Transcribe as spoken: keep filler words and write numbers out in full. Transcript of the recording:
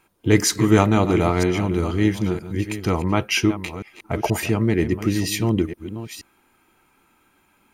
L'ex-gouverneur de la région de Rivne Victor Matchouk a confirmé les dépositions de